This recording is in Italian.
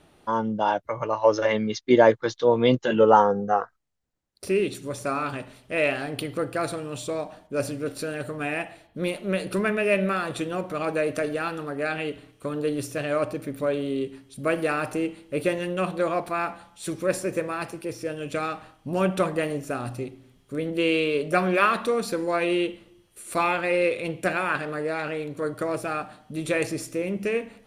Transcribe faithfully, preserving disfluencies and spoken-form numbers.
L'Olanda è proprio la cosa che mi ispira in questo momento è l'Olanda. Sì, ci può stare. Eh, anche in quel caso non so la situazione com'è, Mi- me- come me la immagino, però da italiano magari con degli stereotipi poi sbagliati, e che nel nord Europa su queste tematiche siano già molto organizzati. Quindi da un lato, se vuoi fare entrare magari in qualcosa di già esistente,